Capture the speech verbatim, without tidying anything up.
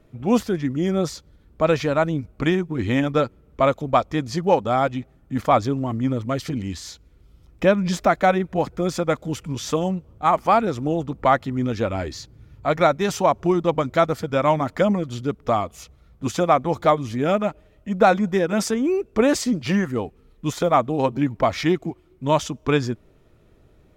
indústria de Minas para gerar emprego e renda, para combater desigualdade e fazer uma Minas mais feliz. Quero destacar a importância da construção a várias mãos do P A C em Minas Gerais. Agradeço o apoio da bancada federal na Câmara dos Deputados, do senador Carlos Viana e da liderança imprescindível do senador Rodrigo Pacheco, nosso presidente.